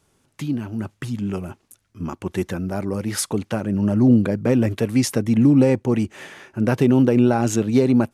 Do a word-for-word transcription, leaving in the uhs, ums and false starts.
una pillola, ma potete andarlo a riascoltare in una lunga e bella intervista di Lou Lepori, andata in onda in laser ieri mattina